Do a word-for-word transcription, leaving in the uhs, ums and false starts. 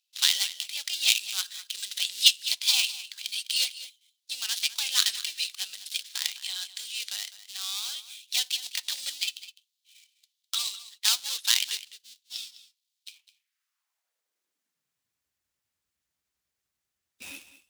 phải là theo cái dạng mà kiểu mình phải nhịn khách hàng phải này kia, nhưng mà nó sẽ quay lại với cái việc là mình sẽ phải uh, tư duy và nó giao tiếp một cách thông minh ấy. Ừ, đó vừa phải được. Ừ.